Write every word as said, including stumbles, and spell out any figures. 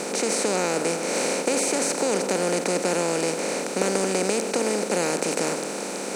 soave. Essi ascoltano le tue parole, ma non le mettono in pratica.